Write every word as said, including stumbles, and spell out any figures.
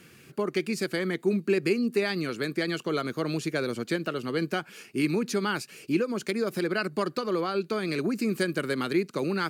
Porque Kiss F M cumple veinte años, veinte años con la mejor música de los ochenta, los noventa y mucho más. Y lo hemos querido celebrar por todo lo alto en el Withing Center de Madrid con una